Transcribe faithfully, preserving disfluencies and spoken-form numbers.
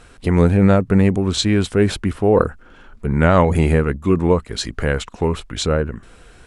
Gimlet had not been able to see his face before, but now he had a good look as he passed close beside him.